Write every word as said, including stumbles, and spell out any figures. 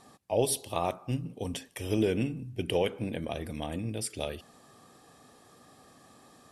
Ausbraten und Grillen bedeuten im Allgemeinen das Gleiche.